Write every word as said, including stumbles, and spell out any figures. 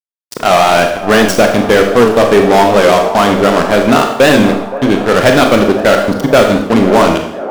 Uh, ran second there. First off, a long layoff. Flying Drummer has not been to the, or had not been to the track since two thousand twenty-one.